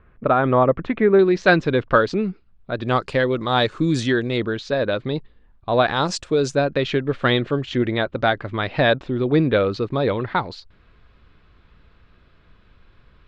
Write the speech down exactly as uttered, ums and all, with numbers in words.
But I am not a particularly sensitive person. I did not care what my who's your neighbor said of me. All I asked was that they should refrain from shooting at the back of my head through the windows of my own house.